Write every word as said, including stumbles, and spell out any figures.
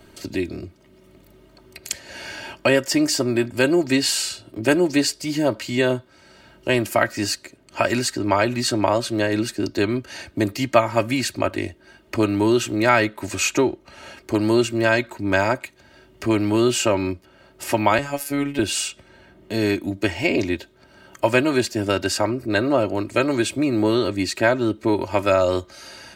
fordelingen. Og jeg tænkte sådan lidt, hvad nu hvis, hvad nu hvis de her piger rent faktisk har elsket mig lige så meget, som jeg elskede dem, men de bare har vist mig det på en måde, som jeg ikke kunne forstå, på en måde, som jeg ikke kunne mærke, på en måde, som for mig har føltes øh, ubehageligt. Og hvad nu hvis det har været det samme den anden vej rundt? Hvad nu hvis min måde at vise kærlighed på har været